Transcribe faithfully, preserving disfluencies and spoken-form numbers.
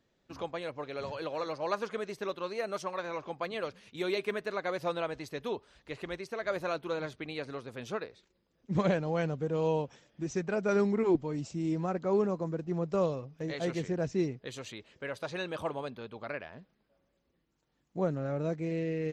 tus compañeros, porque lo, lo, los golazos que metiste el otro día no son gracias a los compañeros, y hoy hay que meter la cabeza donde la metiste tú, que es que metiste la cabeza a la altura de las espinillas de los defensores. Bueno, bueno, pero de, se trata de un grupo, y si marca uno, convertimos todo. Hay, hay que sí, ser así. Eso sí, pero estás en el mejor momento de tu carrera, ¿eh? Bueno, la verdad que